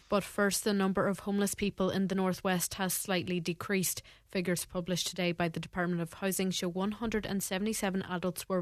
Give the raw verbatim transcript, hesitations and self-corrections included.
But first, the number of homeless people in the northwest has slightly decreased. Figures published today by the Department of Housing show one hundred seventy-seven adults were